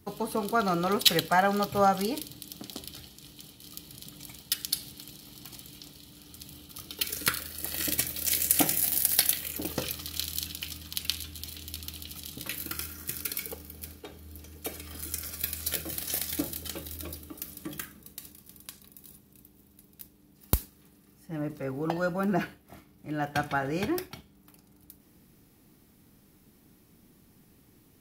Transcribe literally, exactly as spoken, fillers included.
Pocos son cuando no los prepara uno todavía. Se me pegó el huevo en la, en la tapadera.